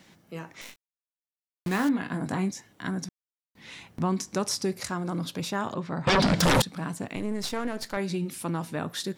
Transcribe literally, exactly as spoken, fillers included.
Ja. Maar aan het eind, aan het want dat stuk gaan we dan nog speciaal over hardartrose praten. En in de show notes kan je zien vanaf welk stuk